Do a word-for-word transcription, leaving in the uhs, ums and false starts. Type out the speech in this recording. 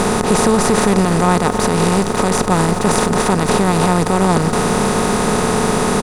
He saw Sir Ferdinand ride up, so he halted close by, just for the fun of hearing how he got on.